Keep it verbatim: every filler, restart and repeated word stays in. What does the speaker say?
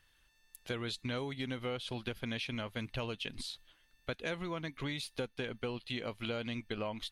There is no universal definition of intelligence, but everyone agrees that the ability of learning belongs